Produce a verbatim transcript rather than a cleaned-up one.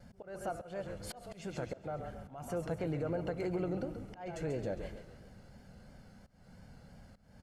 পরে চারপাশে soft tissue থাকে, আপনার মাসেল থাকে, লিগামেন্ট থাকে, এগুলো কিন্তু টাইট হয়ে যায়।